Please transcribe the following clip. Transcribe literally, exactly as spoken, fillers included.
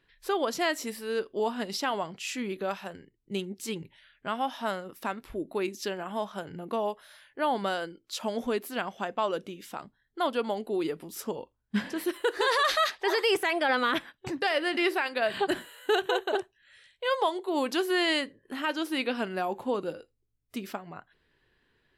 所以我现在其实我很向往去一个很宁静，然后很返璞归真，然后很能够让我们重回自然怀抱的地方。那我觉得蒙古也不错，就是这是第三个了吗？对，这是第三个。因为蒙古就是它就是一个很辽阔的地方嘛。